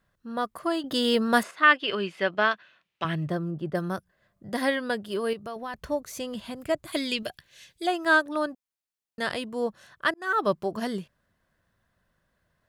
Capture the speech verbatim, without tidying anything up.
ꯃꯈꯣꯏꯒꯤ ꯃꯁꯥꯒꯤ ꯑꯣꯏꯖꯕ ꯄꯥꯟꯗꯝꯒꯤꯗꯃꯛ ꯙꯔꯃꯒꯤ ꯑꯣꯏꯕ ꯋꯥꯊꯣꯛꯁꯤꯡ ꯍꯦꯟꯒꯠꯍꯜꯂꯤꯕ ꯂꯩꯉꯥꯛꯂꯣꯟꯁꯤꯡꯅ ꯑꯩꯕꯨ ꯑꯅꯥꯕ ꯄꯣꯛꯍꯜꯂꯤ꯫